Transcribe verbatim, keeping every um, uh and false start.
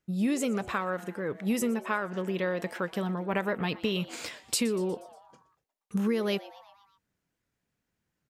using the power of the group, using the power of the leader, or the curriculum, or whatever it might be, to really